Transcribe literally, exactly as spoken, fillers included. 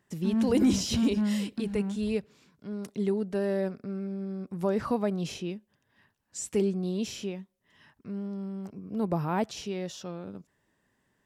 світленіші mm-hmm. і такі м, люди м, вихованіші, стильніші, м, ну, багатші, що